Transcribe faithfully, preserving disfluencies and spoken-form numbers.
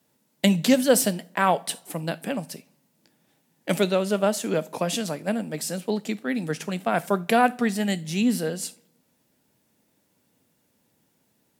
and gives us an out from that penalty. And for those of us who have questions like that, it makes sense. We'll keep reading. Verse twenty-five, for God presented Jesus